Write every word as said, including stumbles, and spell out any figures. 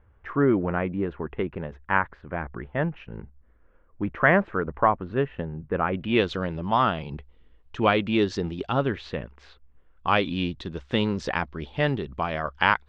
true when ideas were taken as acts of apprehension, we transfer the proposition that ideas are in the mind to ideas in the other sense, that is, to the things apprehended by our act